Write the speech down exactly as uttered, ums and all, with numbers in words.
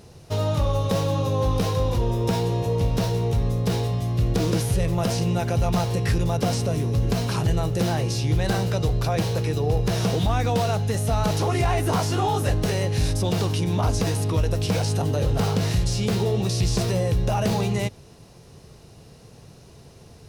街ん中黙って車出したよ。金なんてないし夢なんかどっか行ったけど、お前が笑ってさ、とりあえず走ろうぜって、そん時マジで救われた気がしたんだよな。信号無視して誰もいねえ